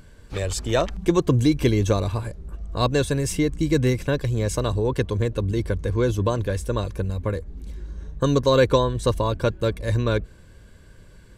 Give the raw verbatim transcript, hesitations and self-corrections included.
ने अर्ज़ किया कि वो तबलीग के लिए जा रहा है। आपने उसे नसीहत की कि देखना कहीं ऐसा ना हो कि तुम्हें तबलीग करते हुए ज़ुबान का इस्तेमाल करना पड़े। हम बतौर कौम सफ़ाकत तक अहमक